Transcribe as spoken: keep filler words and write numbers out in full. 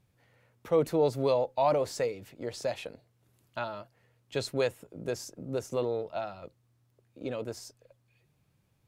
Pro Tools will auto-save your session uh, just with this, this little, uh, you know, this